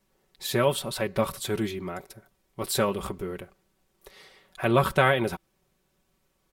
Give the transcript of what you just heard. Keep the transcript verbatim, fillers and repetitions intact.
Zelfs als hij dacht dat ze ruzie maakten, wat zelden gebeurde. Hij lag daar in het